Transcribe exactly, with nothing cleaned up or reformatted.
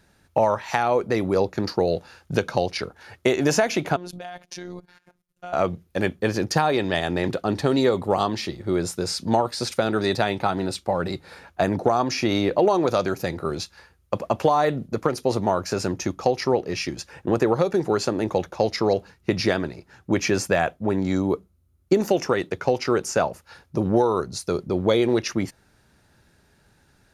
are how they will control the culture. It, this actually comes back to uh, an, an Italian man named Antonio Gramsci, who is this Marxist founder of the Italian Communist Party. And Gramsci, along with other thinkers, ap- applied the principles of Marxism to cultural issues. And what they were hoping for is something called cultural hegemony, which is that when you infiltrate the culture itself, the words, the, the way in which we